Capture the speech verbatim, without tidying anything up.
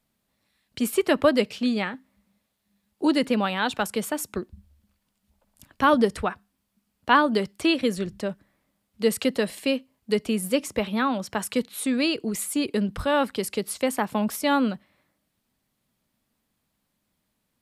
Puis si tu n'as pas de clients ou de témoignages, parce que ça se peut, parle de toi. Parle de tes résultats, de ce que tu as fait, de tes expériences, parce que tu es aussi une preuve que ce que tu fais, ça fonctionne.